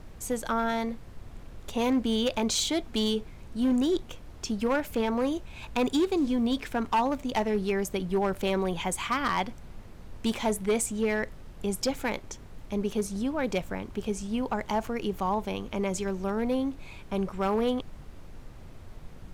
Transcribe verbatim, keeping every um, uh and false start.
is on can be and should be unique to your family, and even unique from all of the other years that your family has had, because this year is different, and because you are different, because you are ever evolving, and as you're learning and growing